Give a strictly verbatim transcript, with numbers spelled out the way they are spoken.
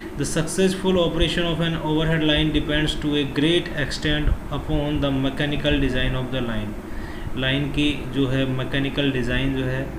The successful operation of an overhead line depends to a great extent upon the mechanical design of the line. Line की जो है mechanical design जो है